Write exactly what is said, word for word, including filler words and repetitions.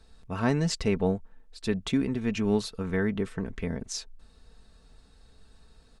Behind this table stood two individuals of very different appearance.